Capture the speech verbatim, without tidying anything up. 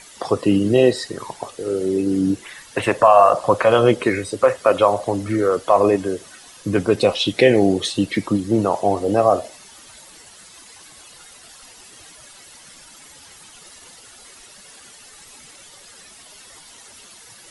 protéiné, c'est euh, c'est pas trop calorique. Je sais pas si tu as déjà entendu euh, parler de de butter chicken ou si tu cuisines en, en général.